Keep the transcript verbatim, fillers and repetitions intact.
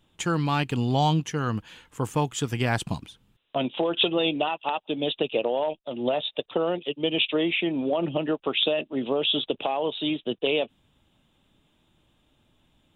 term, Mike, and long term for folks at the gas pumps? Unfortunately, not optimistic at all unless the current administration one hundred percent reverses the policies that they have